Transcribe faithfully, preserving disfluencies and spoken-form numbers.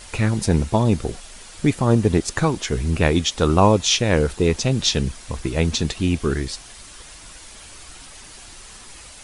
accounts in the Bible, we find that its culture engaged a large share of the attention of the ancient Hebrews.